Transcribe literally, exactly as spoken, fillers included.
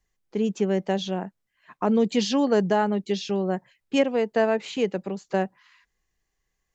третьего этажа. Оно тяжелое, да, оно тяжелое. Первое это вообще, это просто